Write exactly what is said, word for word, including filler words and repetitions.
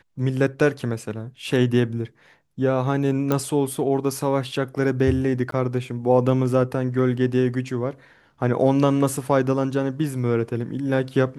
Millet der ki mesela şey diyebilir. Ya hani nasıl olsa orada savaşacakları belliydi kardeşim. Bu adamın zaten gölge diye gücü var. Hani ondan nasıl faydalanacağını biz mi öğretelim? İlla ki